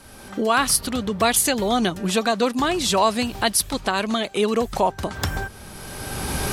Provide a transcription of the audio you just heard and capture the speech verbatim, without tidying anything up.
O astro do Barcelona, o jogador mais jovem a disputar uma Eurocopa.